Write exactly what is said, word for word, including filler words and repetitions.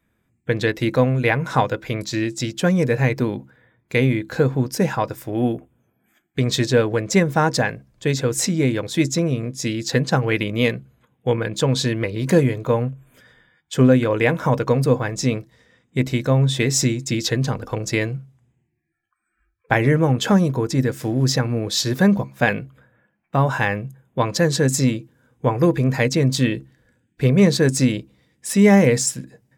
本着提供良好的品质及专业的态度，给予客户最好的服务，秉持着稳健发展、追求企业永续经营及成长为理念，我们重视每一个员工，除了有良好的工作环境，也提供学习及成长的空间。百日梦创意国际的服务项目十分广泛，包含网站设计、网络平台建制、平面设计、C I S、